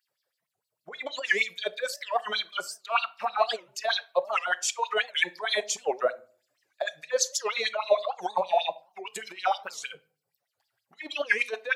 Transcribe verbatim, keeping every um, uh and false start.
We believe that this government must stop piling debt upon our children and grandchildren, and this trillion dollar overhaul will do the opposite. We believe that this